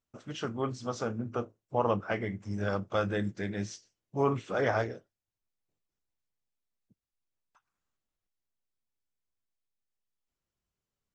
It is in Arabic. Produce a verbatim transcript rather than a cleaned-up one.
فيوتشر جولز مثلا ان انت تتمرن حاجه جديده، بدل تنس، جولف، اي حاجه.